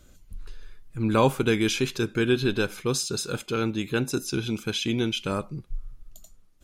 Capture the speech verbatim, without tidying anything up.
Im Laufe der Geschichte bildete der Fluss des Öfteren die Grenze zwischen verschiedenen Staaten.